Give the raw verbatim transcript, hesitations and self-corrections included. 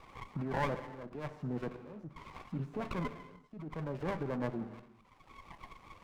Durant la première guerre sino-japonaise, il sert comme officier d'état-major de la marine.